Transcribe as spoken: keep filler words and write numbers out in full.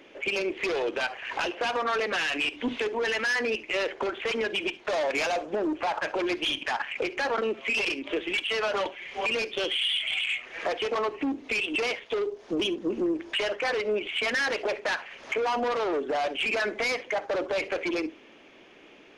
silenziosa, alzavano le mani, tutte e due le mani eh, col segno di vittoria, la V fatta con le dita, e stavano in silenzio, si dicevano silenzio, shh, facevano tutti il gesto di mh, cercare di mischiare questa clamorosa, gigantesca protesta silenziosa.